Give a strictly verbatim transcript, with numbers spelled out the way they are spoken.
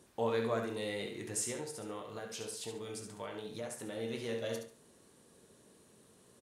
ove godine da se jednostavno lepše osjećam, budem zadovoljniji, jeste, meni dvije hiljade dvadeset